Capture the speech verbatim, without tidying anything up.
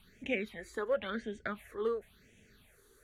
Occasion several doses of flu